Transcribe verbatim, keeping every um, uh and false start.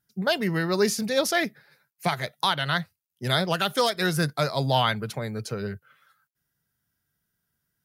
maybe we release some D L C. Fuck it. I don't know. You know, like I feel like there is a, a line between the two.